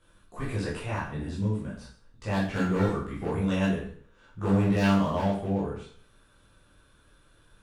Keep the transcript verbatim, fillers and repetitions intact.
Quick as a cat in his movements, Tad turned over before he landed, going down on all fours.